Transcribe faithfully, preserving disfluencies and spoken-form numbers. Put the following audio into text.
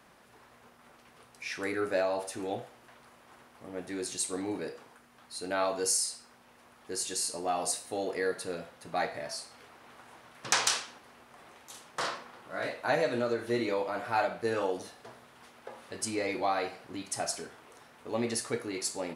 Schrader valve tool. What I'm going to do is just remove it. So now this this just allows full air to, to bypass. Alright, I have another video on how to build a D I Y leak tester. But let me just quickly explain.